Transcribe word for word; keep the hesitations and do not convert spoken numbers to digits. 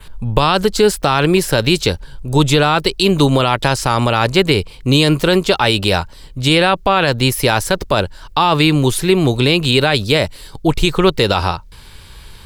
बाद इच सतारमीं सदी च गुजरात हिंदू मराठा सामराज्य दे नियंत्रण च आई गेआ, जेह्‌ड़ा भारत दी सियासत पर हावी मुस्लिम मुगलें गी र्हाइयै उट्ठी खड़ोते दा हा।